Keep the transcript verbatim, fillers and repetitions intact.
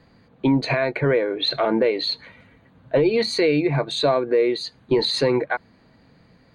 entire careers on this, and you say you have solved this in sync.